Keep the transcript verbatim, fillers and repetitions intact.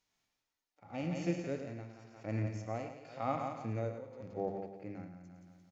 Vereinzelt wird er nach seinem Zweig Graf von Neubrandenburg genannt.